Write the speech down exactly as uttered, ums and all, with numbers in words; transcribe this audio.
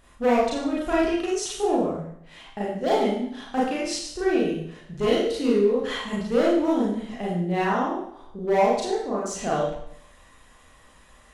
Walter would fight against four, and then against three, then two, and then one, and now Walter wants help.